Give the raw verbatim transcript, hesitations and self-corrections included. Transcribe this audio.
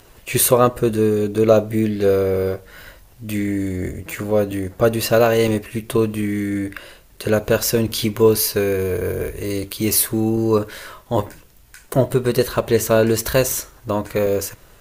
Tu sors un peu de, de la bulle euh, du, tu vois, du, pas du salarié, mais plutôt du, de la personne qui bosse euh, et qui est sous, on, on peut peut-être appeler ça le stress. Donc, euh, c'est-